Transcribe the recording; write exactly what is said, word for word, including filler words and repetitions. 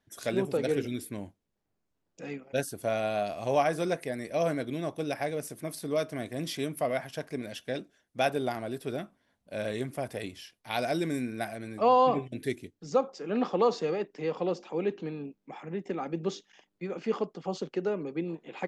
تخلفه في نقطة الاخر جون إيجابية. سنو. أيوه أيوه. بس فهو عايز اقول لك يعني اه هي مجنونه وكل حاجه، بس في نفس الوقت ما كانش ينفع باي شكل من الاشكال بعد اللي عملته ده آه، ينفع تعيش على الاقل من من الجيل اه المنطقي. بالظبط، لان خلاص هي بقت، هي خلاص اتحولت من محرريه العبيد. بص، بيبقى في خط فاصل كده ما بين الحاجه